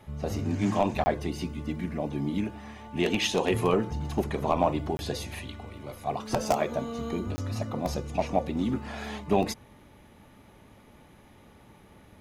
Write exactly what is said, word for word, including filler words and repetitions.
Ça, c'est une, une grande caractéristique du début de l'an deux mille. Les riches se révoltent, ils trouvent que vraiment les pauvres, ça suffit, quoi. Il va falloir que ça s'arrête un petit peu parce que ça commence à être franchement pénible. Donc,